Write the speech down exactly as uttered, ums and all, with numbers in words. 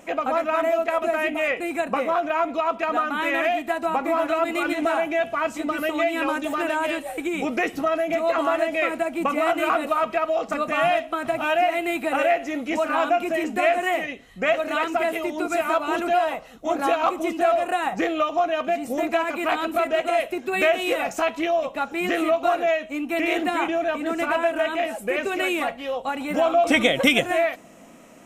भगवान राम को क्या बताएंगे? भगवान राम को आप क्या मानते हैं? भगवान राम को मानेंगे, पारसी मानेंगे, यहूदी मानेंगे, बुद्धिस्ट मानेंगे, क्या मानेंगे? भगवान राम को आप क्या बोल सकते हैं? अरे अरे जिनकी शहादत से देश देश अस्तित्व पे सवाल उठा है, उनसे आप पूछते हो जिन लोगों ने अपने खून का कतरा कतरा देके देश की रक्षा की हो, जिन लोगों ने इनके नेता इन्होंने कहा राम का अस्तित्व नहीं है, और ये ठीक है ठीक है।